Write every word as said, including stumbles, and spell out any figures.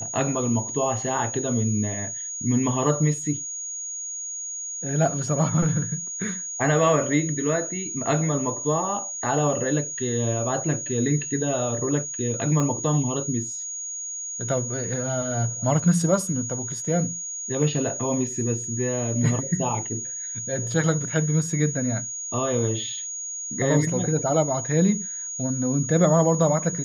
اجمل مقطوعه ساعه كده من من مهارات ميسي. آه، لا بصراحة. انا بقى اوريك دلوقتي اجمل مقطوعه، تعالى اوري لك، ابعت لك لينك كده اوري لك اجمل مقطوعه من مهارات ميسي. طب آه، مهارات ميسي بس؟ طب وكريستيانو؟ يا باشا لا، هو ميسي بس، ده مهارات ساعه كده. انت شكلك بتحب ميسي جدا يعني. اه يا باشا، جاي خلاص لو كده منك. تعالى ابعتها لي ون- ونتابع، وانا برضه هبعت لك